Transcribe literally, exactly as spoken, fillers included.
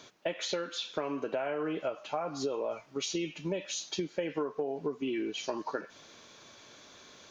Excerpts from the Diary of Toddzilla received mixed to favorable reviews from critics.